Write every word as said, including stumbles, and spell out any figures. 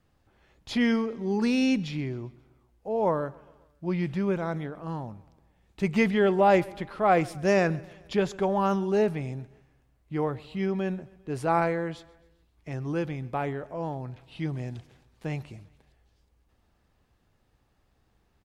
to lead you, or will you do it on your own? To give your life to Christ, then just go on living your human desires and living by your own human thinking.